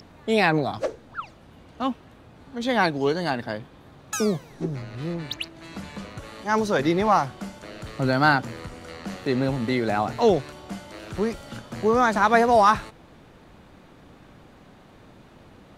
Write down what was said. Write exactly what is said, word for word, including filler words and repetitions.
นี่งานมึงเหรอเอ้าไม่ใช่งานกูแล้วจะงานใครอู้งานมึงสวยดีนี่ว่ะขอบใจมากฝีมือผมดีอยู่แล้วอ่ะโอ้อุ้ยกูไม่มาช้าไปใช่ป่าววะ